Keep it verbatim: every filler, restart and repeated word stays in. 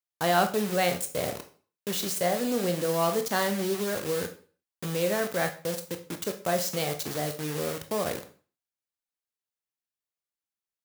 I often glanced at it, for she sat in the window all the time we were at work and made our breakfast, which we took by snatches as we were employed.